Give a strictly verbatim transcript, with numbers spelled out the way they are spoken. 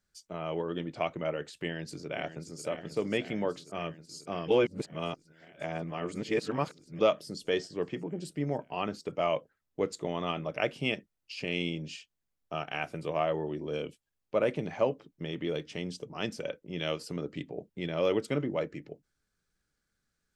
uh, where we're going to be talking about our experiences at Athens and stuff. And so making more um, um, uh, and I was up some spaces where people can just be more honest about what's going on. Like I can't change uh, Athens, Ohio, where we live, but I can help maybe like change the mindset, you know, some of the people, you know, like it's going to be white people.